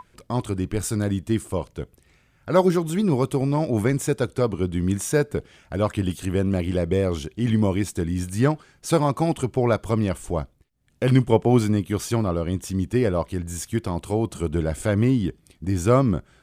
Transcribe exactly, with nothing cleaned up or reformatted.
entre des personnalités fortes. Alors aujourd'hui, nous retournons au vingt-sept octobre deux mille sept, alors que l'écrivaine Marie Laberge et l'humoriste Lise Dion se rencontrent pour la première fois. Elle nous propose une incursion dans leur intimité alors qu'elles discutent entre autres de la famille, des hommes,